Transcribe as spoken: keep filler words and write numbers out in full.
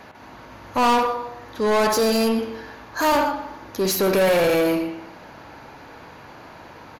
어 두어진 흙 길 속에